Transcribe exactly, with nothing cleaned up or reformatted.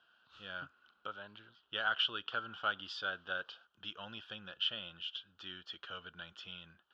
Yeah. Avengers. Yeah, actually, Kevin Feige said that the only thing that changed due to COVID nineteen